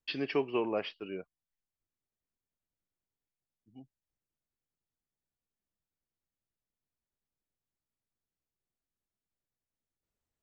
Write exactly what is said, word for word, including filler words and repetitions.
İşini çok zorlaştırıyor. Hı hı.